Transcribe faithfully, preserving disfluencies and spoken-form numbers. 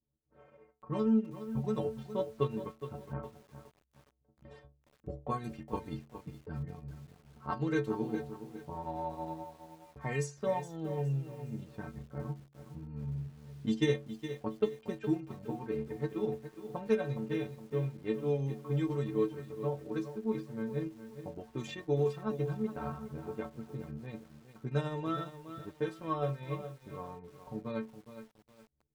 그런 적은 없었던 것 같아요. 목관리 비법이 비법이 있다면 아무래도 어, 발성이지 않을까요? 음, 이게 이게 어떻게 좋은 방법으로 얘기를 해도 성대라는 게 좀 얘도 근육으로 이루어져 있어서 오래 쓰고 있으면은 어, 목도 쉬고 상하긴 합니다. 목이 아플 수 있는데 그나마 이제 최소한의 그런 건강을 건강을